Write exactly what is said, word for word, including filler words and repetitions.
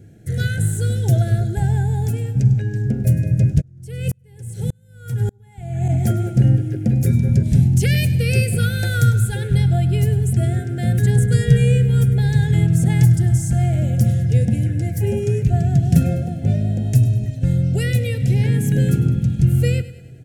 My soul, I love you. Take this heart away. Take these arms, I never use them, and just believe what my lips have to say. You give me fever when you kiss me, fever.